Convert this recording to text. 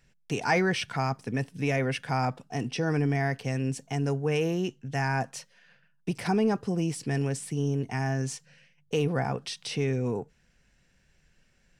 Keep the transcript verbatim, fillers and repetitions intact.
the Irish cop, the myth of the Irish cop, and German Americans, and the way that becoming a policeman was seen as a route to